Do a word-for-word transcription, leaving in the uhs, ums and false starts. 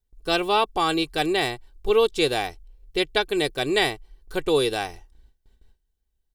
करवा पानी कन्नै भरोचे दा ऐ ते ढक्कनै कन्नै खटोए दा ऐ।